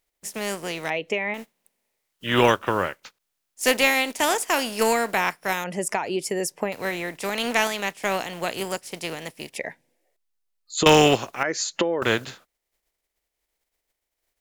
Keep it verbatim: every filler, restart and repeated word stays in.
smoothly, right, Darren? You are correct. So, Darren, tell us how your background has got you to this point where you're joining Valley Metro and what you look to do in the future. So, I started